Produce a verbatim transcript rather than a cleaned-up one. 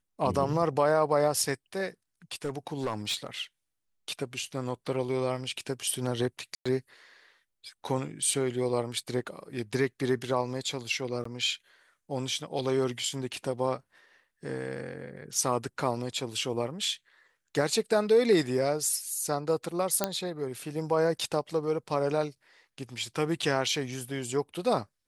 Hı hı. Adamlar baya baya sette kitabı kullanmışlar. Kitap üstüne notlar alıyorlarmış. Kitap üstüne replikleri konu söylüyorlarmış. Direkt e, direkt birebir almaya çalışıyorlarmış. Onun için olay örgüsünde kitaba e, sadık kalmaya çalışıyorlarmış. Gerçekten de öyleydi ya. Sen de hatırlarsan şey böyle film bayağı kitapla böyle paralel gitmişti. Tabii ki her şey yüzde yüz yoktu da.